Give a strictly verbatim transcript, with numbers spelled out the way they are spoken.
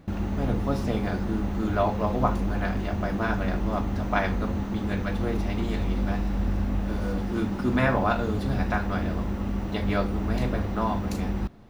ไม่ถึงโคตรเซ็งอ่ะคือคือเราเราก็หวังเงินอ่ะอยากไปมากเลยเพราะว่าถ้าไปมันก็มีเงินมาช่วยใช้หนี้อย่างนี้ใช่ไหมเออคือคือแม่บอกว่าเออช่วยหาตังค์หน่อยแล้วอย่างเดียวคือไม่ให้ไปข้างนอกอะไรเงี้ย